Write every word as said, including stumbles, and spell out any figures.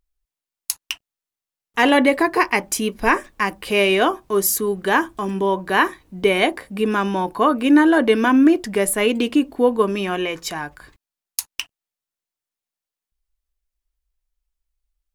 Alode kaka atipa, akeyo, osuga, omboga, dek gi mamoko gin alode mamit ga saidi kikuogo miole chak.